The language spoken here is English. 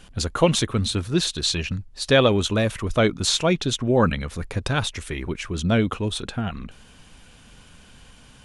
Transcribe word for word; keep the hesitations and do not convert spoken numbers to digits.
As a consequence of this decision, Stella was left without the slightest warning of the catastrophe which was now close at hand.